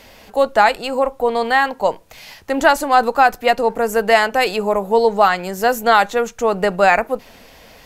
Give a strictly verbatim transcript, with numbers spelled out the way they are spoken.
та Ігор Кононенко. Тим часом адвокат п'ятого президента Ігор Голованін зазначив, що ДБР